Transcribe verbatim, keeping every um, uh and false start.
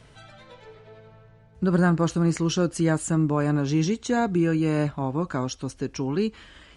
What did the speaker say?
Dobar dan, poštovani slušalci, ja sam Bojana Žižića. Bio je ovo, kao što ste čuli,